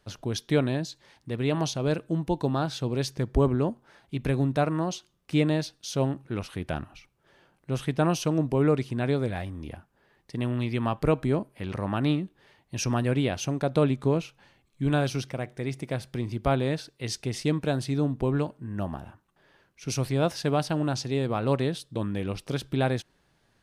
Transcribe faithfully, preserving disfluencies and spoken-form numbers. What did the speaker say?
cuestiones, deberíamos saber un poco más sobre este pueblo y preguntarnos quiénes son los gitanos. Los gitanos son un pueblo originario de la India. Tienen un idioma propio, el romaní, en su mayoría son católicos y una de sus características principales es que siempre han sido un pueblo nómada. Su sociedad se basa en una serie de valores donde los tres pilares